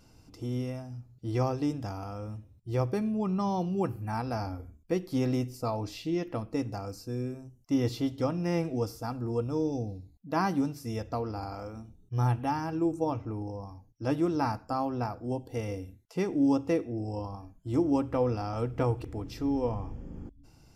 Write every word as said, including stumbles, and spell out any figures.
thì do linh đạo do bên mua no muốn ná là bên chia lít sầu xia trong tên đạo sư thì chỉ cho nên uổng sám lúa nu đã yun dìa tàu lợ mà đã lu vọt lúaแล้วยุลาเตาลาอัวเพเทอัวเตอัวยุอัวเตาเหลาเตากิปุชัว